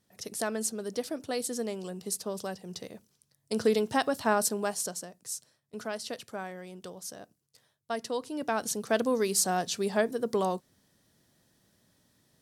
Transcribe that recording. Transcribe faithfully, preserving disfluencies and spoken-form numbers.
to examine some of the different places in England his tours led him to, including Petworth House in West Sussex and Christchurch Priory in Dorset. By talking about this incredible research, we hope that the blog